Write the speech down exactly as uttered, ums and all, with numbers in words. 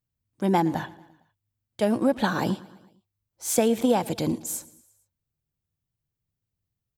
Remember, don't reply. Save the evidence.